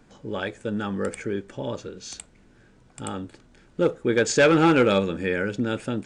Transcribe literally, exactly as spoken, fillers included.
like the number of true pauses. And look, we've got seven hundred of them here. Isn't that fantastic?